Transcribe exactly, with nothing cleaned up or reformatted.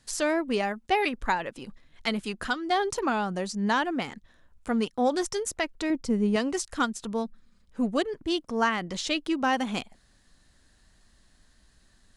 Sir, we are very proud of you, and if you come down tomorrow, there's not a man, from the oldest inspector to the youngest constable, who wouldn't be glad to shake you by the hand."